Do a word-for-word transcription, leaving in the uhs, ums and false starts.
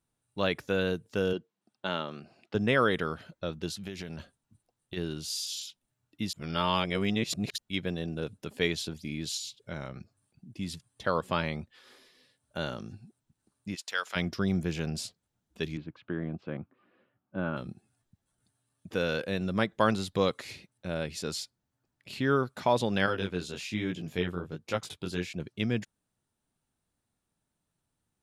like the the um the narrator of this vision is is Nong, and we need even in the, the face of these um these terrifying um these terrifying dream visions that he's experiencing. Um the in the Mike Barnes's book, uh he says, here causal narrative is eschewed in favor of a juxtaposition of image